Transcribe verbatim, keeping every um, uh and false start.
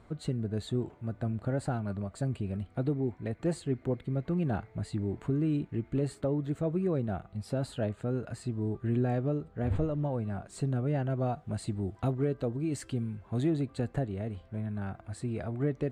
utsinbadasu matam khara sangna dumak sangkhigani adubu latest report ki matungina masibu fully replace tawdri fabagi oina insas rifle asibu reliable rifle ama oina sinaba yanaba masibu upgrade tawgi scheme hoji hoji chathari ari loinana masigi upgraded